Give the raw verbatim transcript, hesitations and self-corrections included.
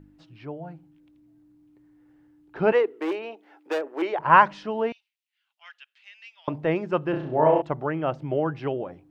joy? Could it be that we actually are depending on things of this world to bring us more joy